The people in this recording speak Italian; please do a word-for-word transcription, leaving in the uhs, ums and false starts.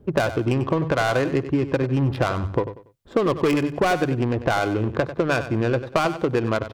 capitato di incontrare le pietre d'inciampo. Sono quei riquadri di metallo incastonati nell'asfalto del marciapiede